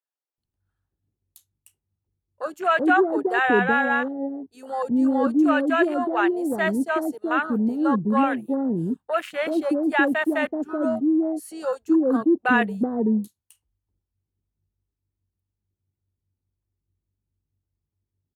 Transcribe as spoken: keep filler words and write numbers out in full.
Ojú ọjọ́ kò dára rárá. Ìwọ̀n òdiwọ̀n ojú ọjọ́ yóò wà ní Sẹ́síọ́sì márùndínlọ́gọ́rin. Ó ṣeé ṣe kí afẹ́fẹ́ dúró sí ojú kan gbárí.